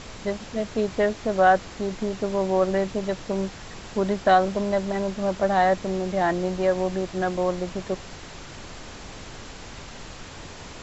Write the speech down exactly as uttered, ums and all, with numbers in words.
जैसे अपने टीचर से बात की थी तो वो बोल रहे थे, जब तुम पूरी साल तुमने मैंने तुम्हें पढ़ाया, तुमने ध्यान नहीं दिया, वो भी इतना बोल रही थी तो।